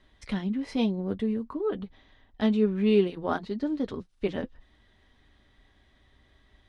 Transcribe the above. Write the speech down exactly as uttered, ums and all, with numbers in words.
This kind of thing will do you good, and you really wanted a little fillip."